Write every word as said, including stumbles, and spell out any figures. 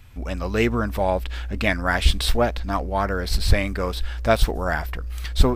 and the labor involved, again, ration sweat, not water, as the saying goes. That's what we're after. So